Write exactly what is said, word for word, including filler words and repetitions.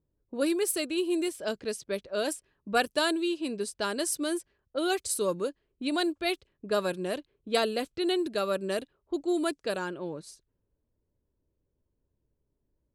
وُہِمہِ صٔدی ہِنٛدِس ٲخرس پیٚٹھ ٲس برطانوی ہِنٛدُستانس منٛز ٲٹھ صوبہٕ یِمن پیٚٹھ گورنر یا لیٚفٹیٚننٛٹ گورنر حُکوٗمت کران اوس۔